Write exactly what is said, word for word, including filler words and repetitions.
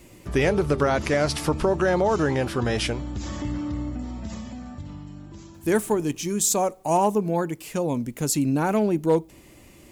At the end of the broadcast for program ordering information. Therefore the Jews sought all the more to kill him, because he not only broke